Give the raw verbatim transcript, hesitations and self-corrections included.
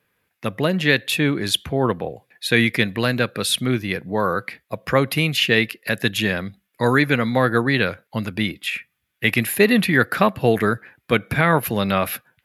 The BlendJet two is portable, so you can blend up a smoothie at work, a protein shake at the gym, or even a margarita on the beach. It can fit into your cup holder, but powerful enough